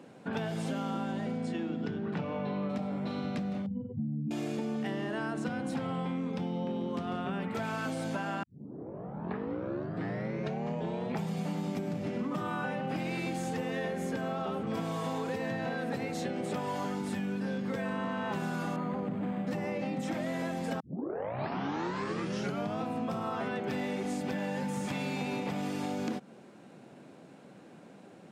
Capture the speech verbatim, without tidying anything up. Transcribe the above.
bedside to the door, and as I tumble I grasp at my pieces of motivation torn to the ground. They drift off my basement seat.